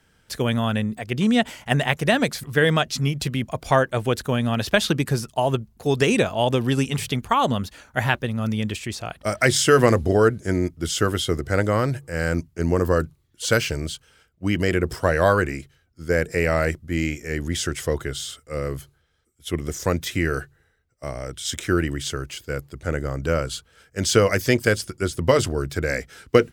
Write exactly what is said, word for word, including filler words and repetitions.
what's going on in academia, and the academics very much need to be a part of what's going on, especially because all the cool data, all the really interesting problems are happening on the industry side. Uh, I serve on a board in the service of the Pentagon, and in one of our sessions, we made it a priority that A I be a research focus of sort of the frontier uh, security research that the Pentagon does. And so I think that's the, that's the buzzword today. But